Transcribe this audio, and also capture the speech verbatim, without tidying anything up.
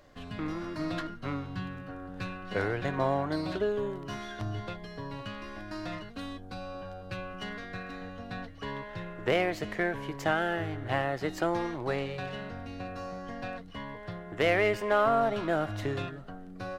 Mm-hmm. Early morning blues. There's a curfew, time has its own way. There is not enough to